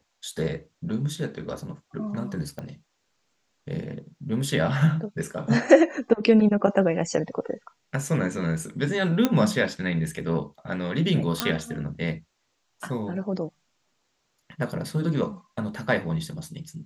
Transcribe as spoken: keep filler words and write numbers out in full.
して、ルームシェアというか、その、なんていうんですかね。えー、ルームシェアですか？同居人の方がいらっしゃるってことですか？あ、そうなんです、そうなんです。別にあのルームはシェアしてないんですけど、あの、リビングをシェアしてるので、あ、なるそほど。う。だからそういう時は、あの、高い方にしてますね、いつも。